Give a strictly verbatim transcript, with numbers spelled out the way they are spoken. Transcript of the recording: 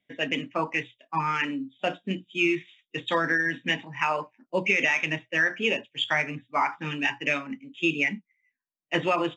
I've been focused on substance use disorders, mental health, opioid agonist therapy, that's prescribing Suboxone, methadone, and Tedian, as well as